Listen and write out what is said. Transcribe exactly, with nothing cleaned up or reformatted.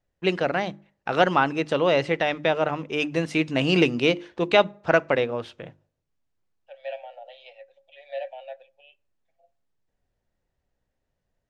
Travelling कर रहे हैं, अगर मान के चलो ऐसे टाइम पे अगर हम एक दिन सीट नहीं लेंगे तो क्या फर्क पड़ेगा उस पर? सर मेरा मानना नहीं ये है, बिल्कुल ही मेरा मानना बिल्कुल।